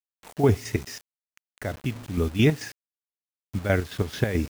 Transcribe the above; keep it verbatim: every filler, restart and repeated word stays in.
Jueces, capítulo diez, verso seis.